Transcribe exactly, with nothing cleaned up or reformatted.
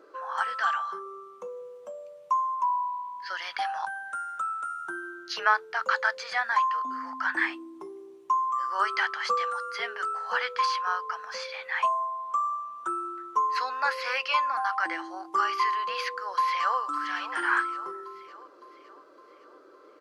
あるだろう。それでも決まった形じゃないと動かない。動いたとしても全部壊れてしまうかもしれない。そんな制限の中で崩壊するリスクを背負うくらいなら